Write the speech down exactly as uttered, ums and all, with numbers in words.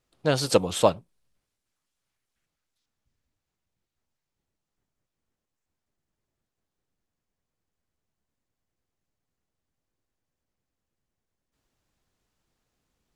那是怎么算？